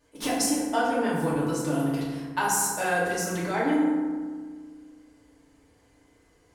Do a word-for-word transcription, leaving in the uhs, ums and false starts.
Ik ga misschien uitleggen mijn voorbeeld, dat is duidelijker. Als uh, er is door The Guardian